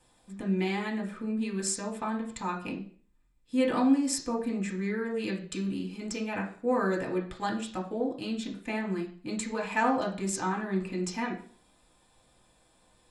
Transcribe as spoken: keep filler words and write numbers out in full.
of the man of whom he was so fond of talking. He had only spoken drearily of duty, hinting at a horror that would plunge the whole ancient family into a hell of dishonor and contempt.